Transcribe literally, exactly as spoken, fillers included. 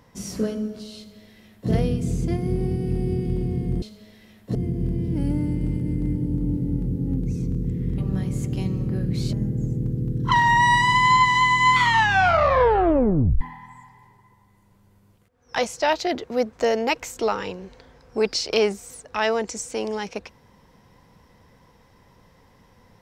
Switch places. And my skin grew shins. I started with the next line, which is I want to sing like a